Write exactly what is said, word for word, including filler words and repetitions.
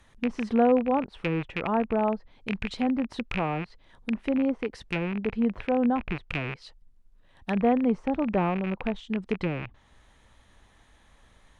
Missus Lowe once raised her eyebrows in pretended surprise when Phineas explained that he had thrown up his place, and then they settled down on the question of the day.